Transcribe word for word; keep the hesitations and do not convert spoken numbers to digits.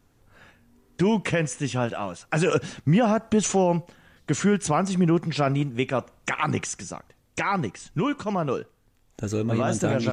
Du kennst dich halt aus. Also mir hat bis vor gefühlt zwanzig Minuten Janine Wickert gar nichts gesagt. Gar nichts. null Komma null. Da soll mal jemand sagen,